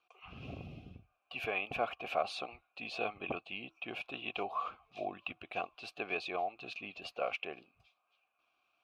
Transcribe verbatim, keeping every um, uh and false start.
Die vereinfachte Fassung dieser Melodie dürfte jedoch wohl die bekannteste Version des Liedes darstellen.